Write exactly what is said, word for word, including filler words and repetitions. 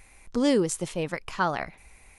Blue is the favorite color.